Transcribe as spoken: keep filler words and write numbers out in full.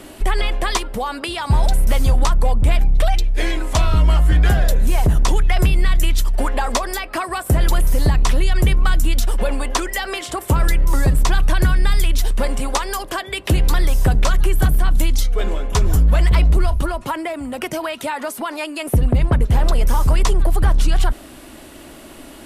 Turn it a lip one be a mouse, then you walk go get click. Informer fidel. Yeah, put them in a ditch. Coulda run like a Russell, we still a claim the baggage. When we do damage to foreign brain, splatter no knowledge. Twenty-one out of the clip, my lick a Glock is a savage. twenty-one, twenty-one. When I pull up, pull up on them, no get away car, just one yang yang. Still remember the time when you talk, how you think we forgot you shot.